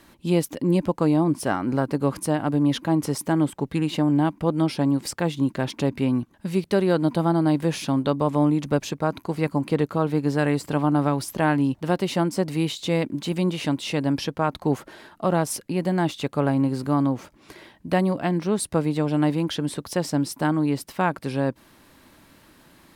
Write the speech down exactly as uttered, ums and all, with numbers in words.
jest niepokojąca, dlatego chcę, aby mieszkańcy stanu skupili się na podnoszeniu wskaźnika szczepień. W Wiktorii odnotowano najwyższą dobową liczbę przypadków, jaką kiedykolwiek zarejestrowano w Australii, dwa tysiące dwieście dziewięćdziesiąt siedem przypadków oraz jedenaście kolejnych zgonów. Daniel Andrews powiedział, że największym sukcesem stanu jest fakt, że